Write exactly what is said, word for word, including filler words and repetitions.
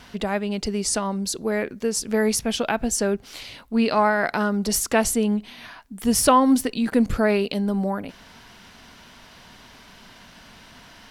diving into these Psalms, where this very special episode, we are um, discussing the Psalms that you can pray in the morning.